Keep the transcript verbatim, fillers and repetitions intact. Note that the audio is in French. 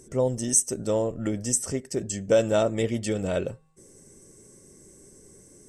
Plandiste dans le district du Banat méridional.